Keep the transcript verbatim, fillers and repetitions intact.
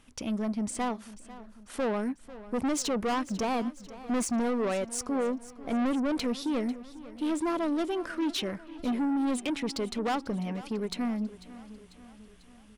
to England himself. For, with Mister Brock dead, Miss Milroy at school, and Midwinter here, he has not a living creature in whom he is interested to welcome him if he return.